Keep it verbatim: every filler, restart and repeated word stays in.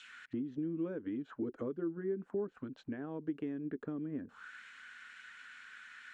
These new levies with other reinforcements now began to come in.